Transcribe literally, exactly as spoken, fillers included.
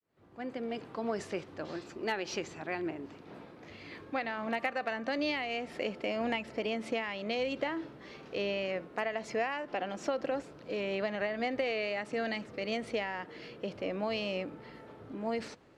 Cuéntenme cómo es esto, es una belleza realmente. Bueno, Una carta para Antonia es este, una experiencia inédita eh, para la ciudad, para nosotros. Eh, y bueno, realmente ha sido una experiencia este, muy, muy